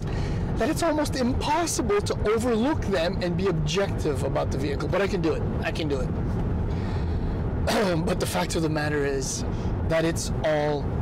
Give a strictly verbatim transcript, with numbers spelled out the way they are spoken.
that it's almost impossible to overlook them and be objective about the vehicle. But I can do it. I can do it. But the fact of the matter is that it's all